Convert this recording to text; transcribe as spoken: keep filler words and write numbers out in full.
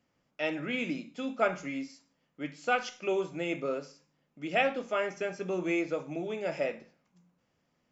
And really, two countries with such close neighbours, we have to find sensible ways of moving ahead.